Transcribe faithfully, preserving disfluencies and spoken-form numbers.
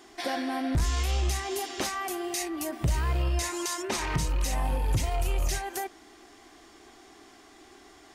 Got my mind on your body and your body on my mind. Got a taste for the